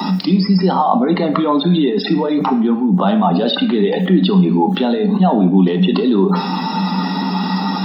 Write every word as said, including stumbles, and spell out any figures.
ဒီစီစဉ်ဟာအမေရိကန်ပြည်တော်စုရဲ့စီးပွားရေးဖွံ့ဖြိုးမှုဘိုင်းမှာရရှိခဲ့တဲ့အတွေ့အကြုံတွေကိုပြန်လည်မျှဝေဖို့လည်းဖြစ်တယ်လို့